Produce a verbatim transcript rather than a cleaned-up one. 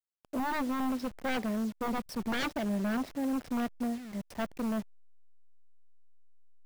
ungewöhnliche Vorgang bildet zugleich ein Alleinstellungsmerkmal des zeitgenössischen